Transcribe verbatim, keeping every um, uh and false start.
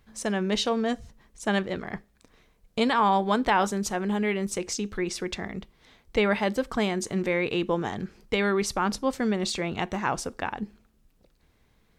son of Mishilmith, son of Immer. In all, one thousand seven hundred sixty priests returned. They were heads of clans and very able men. They were responsible for ministering at the house of God.